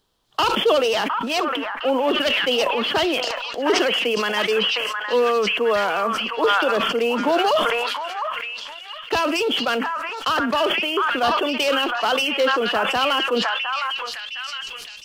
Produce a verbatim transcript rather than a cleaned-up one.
Apsolījāt ņemt un uzrakstīja, un saņem, uzrakstīja man arī uh, to uzturas līgumu, ka viņš man atbalstīs, vecumdienās palīdzēs un tā tālāk. Un